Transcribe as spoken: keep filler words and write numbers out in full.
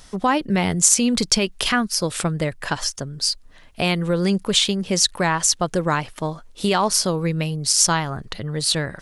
The white man seemed to take counsel from their customs, and relinquishing his grasp of the rifle, he also remained silent and reserved.